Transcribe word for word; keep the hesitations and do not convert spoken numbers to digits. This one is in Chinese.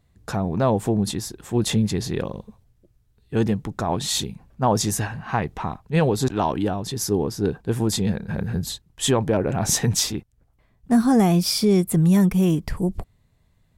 刊物。那我父母其实父亲其实有有点不高兴，那我其实很害怕，因为我是老幺，其实我是对父亲很很很希望不要让他生气。那后来是怎么样可以突破？